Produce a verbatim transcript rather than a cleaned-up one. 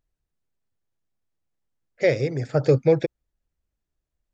Ok, mi ha fatto molto